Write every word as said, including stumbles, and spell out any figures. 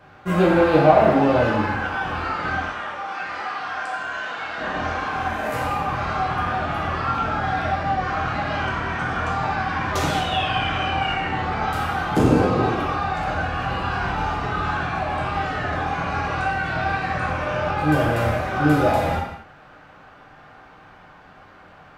This is a really hard one. Yeah, you got it.